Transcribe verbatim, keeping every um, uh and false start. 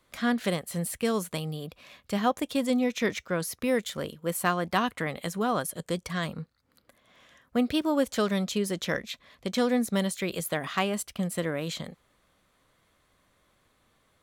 confidence, and skills they need to help the kids in your church grow spiritually with solid doctrine as well as a good time. When people with children choose a church, the children's ministry is their highest consideration.